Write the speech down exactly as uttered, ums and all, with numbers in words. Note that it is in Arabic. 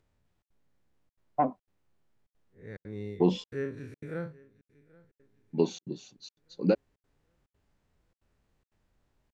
آه. يعني بص فهمت الفكرة؟ بص بص بص بص. ده